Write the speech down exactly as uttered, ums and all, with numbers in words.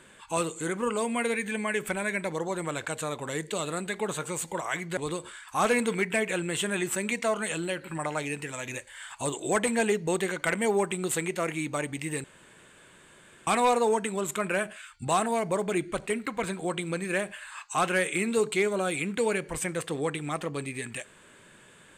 ಹೌದು, ಇವರಿಬ್ಬರು ಲವ್ ಮಾಡಿದ ರೀತಿಯಲ್ಲಿ ಮಾಡಿ ಫೈನಲ್ ಗಂಟೆ ಬರ್ಬೋದು ಎಂಬ ಲೆಕ್ಕಾಚಾರ ಕೂಡ ಇತ್ತು. ಅದರಂತೆ ಕೂಡ ಸಕ್ಸಸ್ ಕೂಡ ಆಗಿದ್ದಬಹುದು. ಆದರೆ ಇಂದು ಮಿಡ್ ನೈಟ್ ಎಲಿಮಿನೇಷನಲ್ಲಿ ಸಂಗೀತ ಅವ್ರನ್ನ ಎಲಿಮಿನೇಟ್ ಮಾಡಲಾಗಿದೆ ಅಂತ ಹೇಳಲಾಗಿದೆ. ಹೌದು, ವೋಟಿಂಗಲ್ಲಿ ಬಹುತೇಕ ಕಡಿಮೆ ವೋಟಿಂಗು ಸಂಗೀತ ಅವರಿಗೆ ಈ ಬಾರಿ ಬಿದ್ದಿದೆ. ಭಾನುವಾರದ ವೋಟಿಂಗ್ ಹೋಲಿಸ್ಕೊಂಡ್ರೆ ಭಾನುವಾರ ಬರೋಬ್ಬರಿ ಇಪ್ಪತ್ತೆಂಟು ಪರ್ಸೆಂಟ್ ವೋಟಿಂಗ್ ಬಂದಿದೆ. ಆದರೆ ಇಂದು ಕೇವಲ ಎಂಟೂವರೆ ಪರ್ಸೆಂಟಷ್ಟು ವೋಟಿಂಗ್ ಮಾತ್ರ ಬಂದಿದೆಯಂತೆ.